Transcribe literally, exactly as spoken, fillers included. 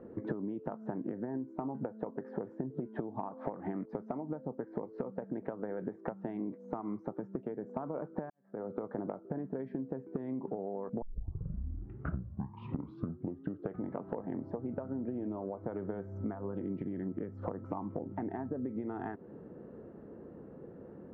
to meetups and events, some of the topics were simply too hard for him. So some of the topics were so technical, they were discussing some sophisticated cyber attacks, they were talking about penetration testing, or simply too technical for him. So he doesn't really know what a reverse malware engineering is, for example. And as a beginner and